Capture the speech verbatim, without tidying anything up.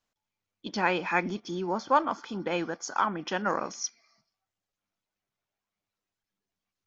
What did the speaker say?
Itai Hagiti was one of King David's army generals.